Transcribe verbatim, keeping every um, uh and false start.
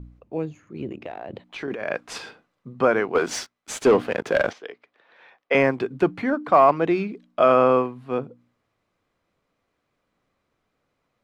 was really good. True that, but it was still fantastic. And the pure comedy of